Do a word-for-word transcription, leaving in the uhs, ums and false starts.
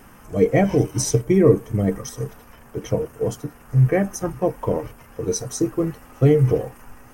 Why Apple is superior to Microsoft, Petrov posted and grabbed some popcorn for the subsequent flame war.